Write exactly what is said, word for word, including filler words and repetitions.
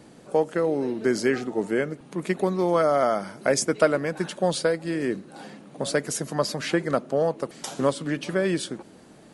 Qual que é o desejo do governo? Porque quando há, há esse detalhamento a gente consegue, consegue que essa informação chegue na ponta. E nosso objetivo é isso.